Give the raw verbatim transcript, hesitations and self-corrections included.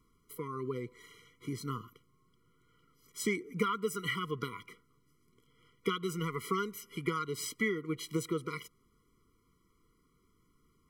far away. He's not. See, God doesn't have a back. God doesn't have a front. He, God is spirit, which this goes back to